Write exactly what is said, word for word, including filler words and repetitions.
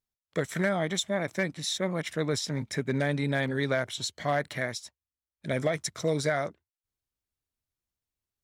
But for now, I just want to thank you so much for listening to the ninety-nine Relapses podcast. And I'd like to close out